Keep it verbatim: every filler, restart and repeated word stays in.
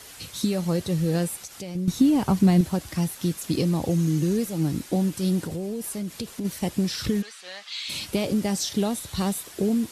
hier heute hörst. Denn hier auf meinem Podcast geht es wie immer um Lösungen, um den großen, dicken, fetten Schlüssel, der in das Schloss passt, um